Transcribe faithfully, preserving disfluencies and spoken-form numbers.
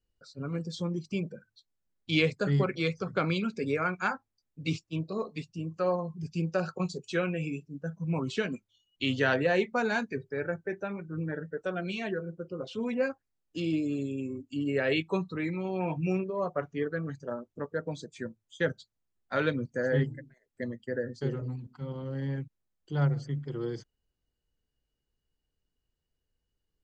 solamente son distintas. Y, estas, Sí, por, y estos caminos te llevan a distintos, distintos, distintas concepciones y distintas cosmovisiones. Y ya de ahí para adelante, usted respeta, me respeta la mía, yo respeto la suya, y, y ahí construimos mundo a partir de nuestra propia concepción, ¿cierto? Hábleme usted ahí que sí, me, que me quiere decir. pero nunca va a haber, claro, sí, pero es